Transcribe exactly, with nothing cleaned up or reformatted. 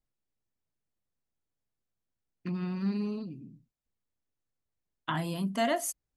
Hum, aí é interessante.